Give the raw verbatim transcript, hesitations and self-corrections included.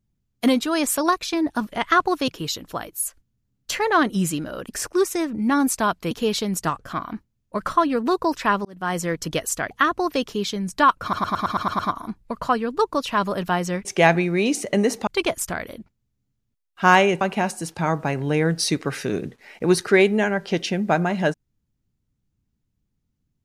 and enjoy a selection of Apple Vacation flights. Turn on Easy Mode, exclusive nonstop vacations dot com, or call your local travel advisor to get started. apple vacations dot com, or call your local travel advisor. It's Gabby Reese, and this po- to get started. Hi, the podcast is powered by Laird Superfood. It was created in our kitchen by my husband.